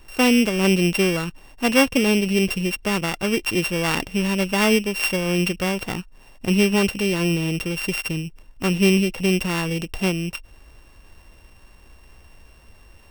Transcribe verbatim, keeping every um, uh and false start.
friend, the London jeweller, had recommended him to his brother, a rich Israelite who had a valuable store in Gibraltar, and who wanted a young man to assist him, on whom he could entirely depend.